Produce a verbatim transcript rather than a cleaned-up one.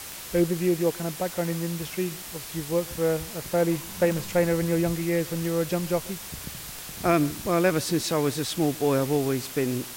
overview of your kind of background in the industry? Obviously you've worked for a, a fairly famous trainer in your younger years when you were a jump jockey. Um, well, ever since I was a small boy, I've always been